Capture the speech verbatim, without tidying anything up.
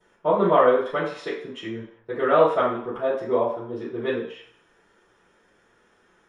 On the morrow, the twenty-sixth of June, the Gorell family prepared to go off and visit the village.